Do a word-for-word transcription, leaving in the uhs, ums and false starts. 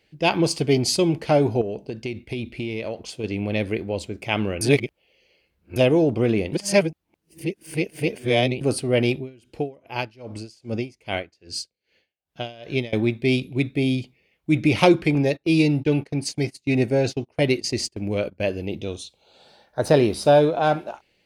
That must have been some cohort that did P P E at Oxford in whenever it was with Cameron. They're all brilliant. Fit, fit, fit for any of us or any was poor our jobs as some of these characters. Uh, you know, we'd be we'd be we'd be hoping that Ian Duncan Smith's universal credit system worked better than it does. I tell you. So um,